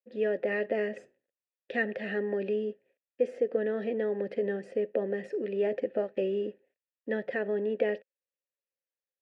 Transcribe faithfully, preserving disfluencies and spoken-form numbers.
یا درد است، کم تحملی، حس گناه نامتناسب با مسئولیت واقعی، ناتوانی در